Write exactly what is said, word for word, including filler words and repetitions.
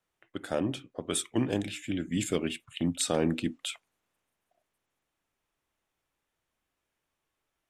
bekannt, ob es unendlich viele Wieferich-Primzahlen gibt.